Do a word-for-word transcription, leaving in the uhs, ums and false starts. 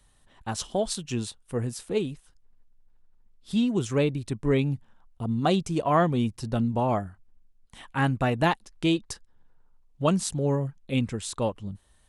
as hostages for his faith, he was ready to bring a mighty army to Dunbar, and by that gate once more enter Scotland.